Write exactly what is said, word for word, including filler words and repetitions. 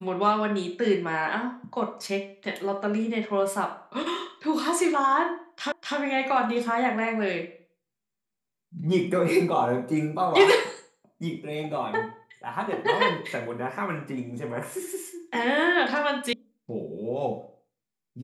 สมมุติว่าวันนี้ตื่นมา อ้าว กดเช็ก ท ลอตเตอรี่ในโทรศัพท์ ถูก ห้าสิบล้าน ท ทำยังไงก่อนดีคะอย่างแรกเลย? หยิกตัวเองก่อน จริงเปล่าวะ หยิกตัวเองก่อน แต่ถ้าเกิดว่ามัน สมมุตินะ ถ้ามันจริงใช่ไหม? อา ถ้ามัน จริง โอ้โฮ